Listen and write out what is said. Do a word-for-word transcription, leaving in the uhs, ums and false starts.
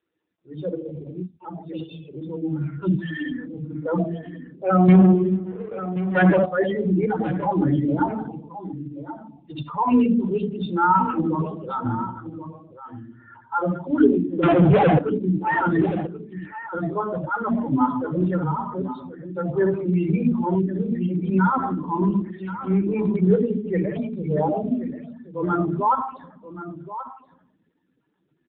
Deixa eu ver então, wenn das Beispiel jeder mal kaum möchte, ja? Ich komme nicht so richtig nah an Gott dran. Aber das Coole ist, dass wir als Christen feiern, dass Gott das andersrum macht, dass ich erwarte, dass wir irgendwie hinkommen, irgendwie wie nah zu kommen, irgendwie wirklich gerecht zu werden, sondern Gott, sondern Gott